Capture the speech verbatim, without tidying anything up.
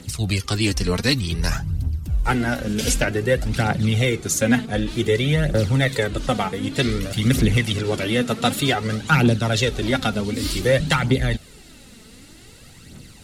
بقضية الوردانيين. عندنا الاستعدادات متاع نهاية السنة الإدارية، هناك بالطبع يتم في مثل هذه الوضعيات الترفيع من أعلى درجات اليقظة والانتباه، تعبئة